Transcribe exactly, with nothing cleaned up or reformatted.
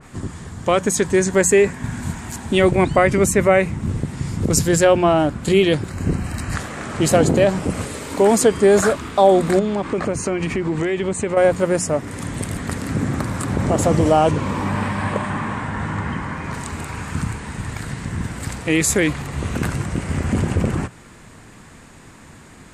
pode ter certeza que vai ser em alguma parte você vai, se você fizer uma trilha de estrada de terra, com certeza alguma plantação de figo verde você vai atravessar, passar do lado. É isso aí.